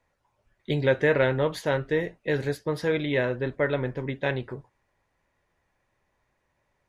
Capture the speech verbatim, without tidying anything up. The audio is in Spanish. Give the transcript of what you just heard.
Inglaterra, no obstante, es responsabilidad del Parlamento británico.